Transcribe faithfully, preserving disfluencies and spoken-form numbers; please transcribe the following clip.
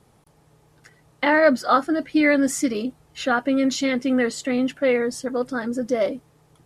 Arabs often appear in the city, shopping and chanting their strange prayers several times a day.